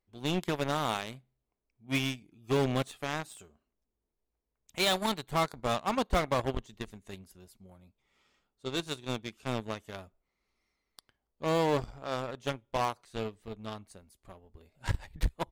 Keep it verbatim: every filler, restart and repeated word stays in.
blink of an eye, we go much faster. Hey, I wanted to talk about, I'm going to talk about a whole bunch of different things this morning. So this is going to be kind of like a, oh, uh, a junk box of uh, nonsense, probably. I don't